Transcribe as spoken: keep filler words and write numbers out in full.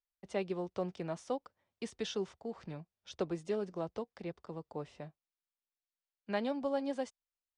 Натягивал тонкий носок и спешил в кухню, чтобы сделать глоток крепкого кофе. На нем была не застегнута